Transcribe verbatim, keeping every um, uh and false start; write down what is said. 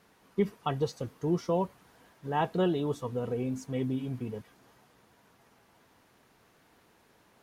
If adjusted too short, lateral use of the reins may be impeded.